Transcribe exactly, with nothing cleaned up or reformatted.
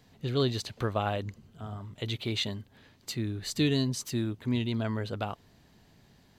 is really just to provide um, education to students, to community members about